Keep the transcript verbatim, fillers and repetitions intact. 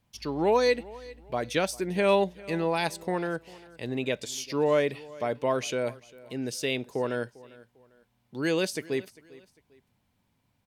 destroyed by Justin Hill in the last corner, and then he got destroyed by Barcia in the same corner. Realistically,